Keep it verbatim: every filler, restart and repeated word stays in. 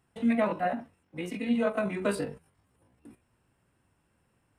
इसमें क्या होता है, बेसिकली जो आपका म्यूकस है